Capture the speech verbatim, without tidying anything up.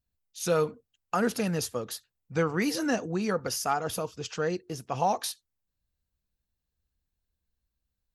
So understand this, folks. The reason that we are beside ourselves with this trade is that the Hawks,